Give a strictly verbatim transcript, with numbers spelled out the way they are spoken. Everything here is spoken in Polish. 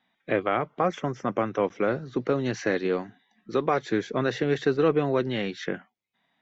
Ewa, patrząc na pantofle, zupełnie serio. Zobaczysz, one się jeszcze zrobią ładniejsze.